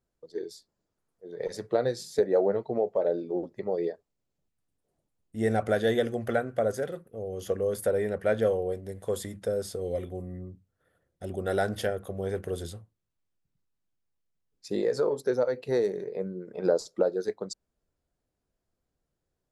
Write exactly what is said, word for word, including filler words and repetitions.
Entonces, e- ese plan es- sería bueno como para el último día. ¿Y en la playa hay algún plan para hacer? ¿O solo estar ahí en la playa o venden cositas o algún, alguna lancha? ¿Cómo es el proceso? Sí, eso usted sabe que en, en las playas se consigue